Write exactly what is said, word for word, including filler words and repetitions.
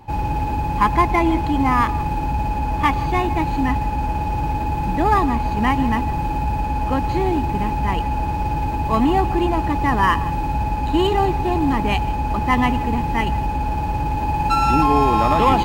博多行きが発車いたします。ドアが閉まります。ご注意ください。お見送りの方は黄色い線までお下がりください。信号ななじゅう